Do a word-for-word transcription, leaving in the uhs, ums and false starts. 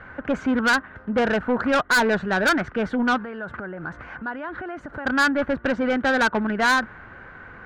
que sirva de refugio a los ladrones, que es uno de los problemas. María Ángeles Fernández es presidenta de la comunidad